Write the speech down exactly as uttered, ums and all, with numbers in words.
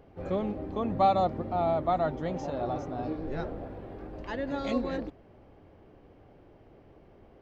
Kun, Kun bought our, uh, bought our drinks uh, last night. Yeah. I don't know and, what...